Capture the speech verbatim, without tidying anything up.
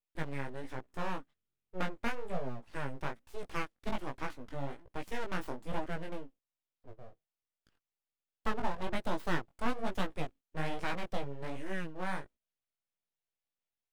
ทำงานนะครับก็มันตั้งอยู่ห่างจากที่พักที่หอพักของเธอไปแค่ประมาณสองกิโลเท่านั้นเองตำรวจไปตรวจสอบกล้องวงจรปิดในร้านไอติมในห้างว่า